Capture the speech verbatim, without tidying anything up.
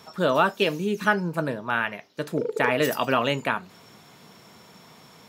เผื่อว่าเกมที่ท่านเสนอมาเนี่ยจะถูกใจแล้วเดี๋ยวเอาไปลองเล่นกัน